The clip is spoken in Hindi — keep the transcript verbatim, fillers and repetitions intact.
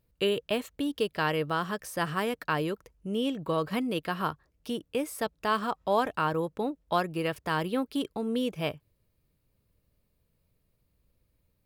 ए एफ़ पी के कार्यवाहक सहायक आयुक्त नील गौघन ने कहा कि इस सप्ताह और आरोपों और गिरफ्तारियों की उम्मीद है।